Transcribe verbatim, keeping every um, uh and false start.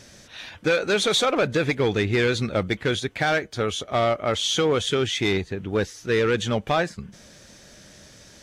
There, there's a sort of a difficulty here, isn't there? Because the characters are, are so associated with the original Python.